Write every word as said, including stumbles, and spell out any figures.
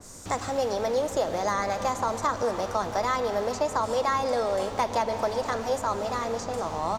แต่ทำอย่างนี้มันยิ่งเสียเวลานะแกซ้อมฉากอื่นไปก่อนก็ได้นี่มันไม่ใช่ซ้อมไม่ได้เลยแต่แกเป็นคนที่ทำให้ซ้อมไม่ได้ไม่ใช่หรอ